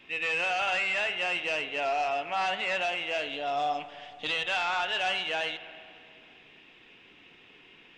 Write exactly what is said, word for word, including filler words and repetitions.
ya ya ya ya ma ya ya ya